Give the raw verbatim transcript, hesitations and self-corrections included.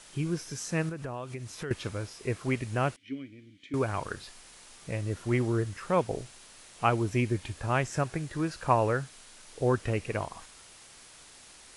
He was to send the dog in search of us if we did not join him in two hours, and if we were in trouble, I was either to tie something to his collar or take it off.